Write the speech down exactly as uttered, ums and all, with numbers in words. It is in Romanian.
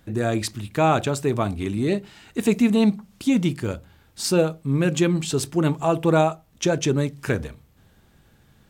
de a explica această Evanghelie, efectiv ne împiedică să mergem și să spunem altora ceea ce noi credem.